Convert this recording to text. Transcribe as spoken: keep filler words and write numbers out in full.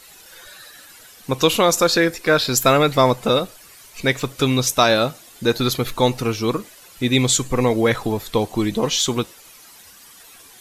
Ма точно аз това ще да ти кажа, ще станем двамата в някаква тъмна стая, дето да сме в контражур и да има супер много ехо в този коридор, ще се облет...